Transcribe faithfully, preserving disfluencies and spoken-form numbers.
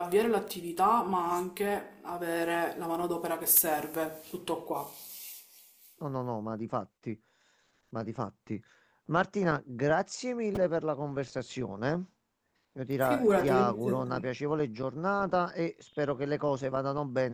avviare l'attività, ma anche avere la manodopera che serve. Tutto qua. No, no, no, ma di fatti, ma di fatti. Martina, grazie mille per la conversazione. Io ti, ra- ti Figurati. auguro una piacevole giornata e spero che le cose vadano bene